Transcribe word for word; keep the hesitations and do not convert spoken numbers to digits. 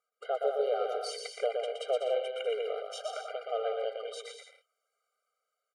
Cafodd ei addysg gan Toriad Preifat ac yn Coleg Eglwys.